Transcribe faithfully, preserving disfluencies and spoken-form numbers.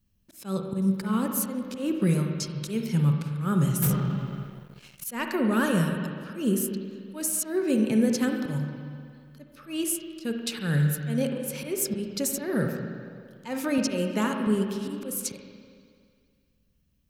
felt when God sent Gabriel to give him a promise. Zechariah, a priest, was serving in the temple. The priest took turns, and it was his week to serve. Every day that week, he was to